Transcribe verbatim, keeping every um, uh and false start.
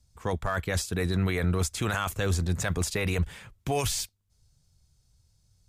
Croke Park yesterday, didn't we? And there was two and a half thousand in Temple Stadium. But